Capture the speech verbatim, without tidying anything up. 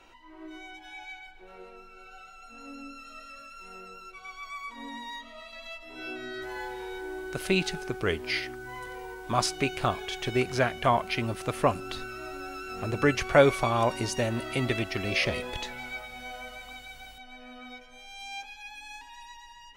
The feet of the bridge must be cut to the exact arching of the front, and the bridge profile is then individually shaped.